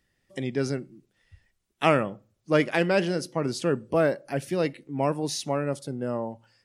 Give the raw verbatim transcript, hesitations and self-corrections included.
and he doesn't. I don't know. Like, I imagine that's part of the story, but I feel like Marvel's smart enough to know